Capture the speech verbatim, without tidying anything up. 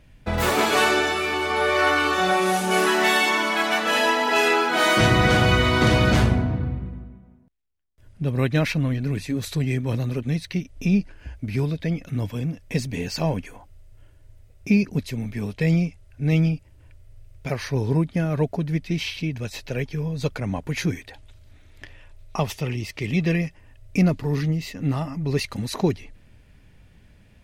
Доброго дня, шановні друзі, у студії Богдан Рудницький і бюлетень новин ес бі ес Аудіо. І у цьому бюлетені нині першого грудня року дві тисячі двадцять третього, зокрема, почуєте: австралійські лідери і напруженість на Близькому Сході.